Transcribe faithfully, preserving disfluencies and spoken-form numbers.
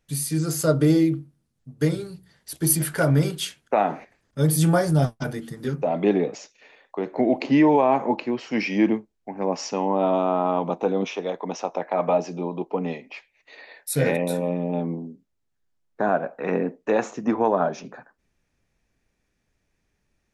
precisa saber bem especificamente Tá, antes de mais nada, entendeu? tá, beleza. O que eu, a- o que eu sugiro com relação ao batalhão chegar e começar a atacar a base do, do oponente? É, Certo. cara, é teste de rolagem, cara.